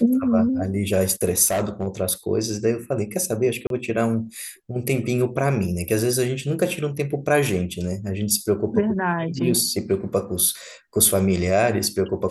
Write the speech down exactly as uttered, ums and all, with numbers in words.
Estava Uhum. ali já estressado com outras coisas, daí eu falei, quer saber, acho que eu vou tirar um, um tempinho para mim, né? Que às vezes a gente nunca tira um tempo pra gente, né? A gente se preocupa com os Verdade. filhos, se preocupa com os, com os familiares, se preocupa